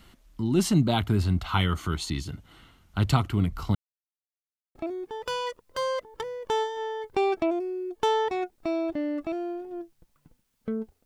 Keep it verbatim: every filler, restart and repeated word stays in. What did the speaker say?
Listen back to this entire first season. I talked to an acclaimed